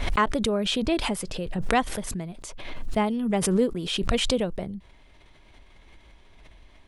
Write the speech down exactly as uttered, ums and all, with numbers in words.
At the door she did hesitate a breathless minute. Then, resolutely, she pushed it open.